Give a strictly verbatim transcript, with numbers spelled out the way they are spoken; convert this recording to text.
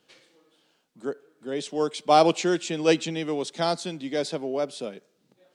Grace Works Bible Church in Lake Geneva, Wisconsin. Do you guys have a website?